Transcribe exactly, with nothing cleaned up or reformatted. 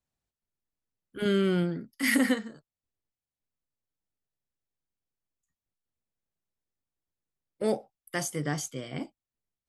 うん。お、出して出して。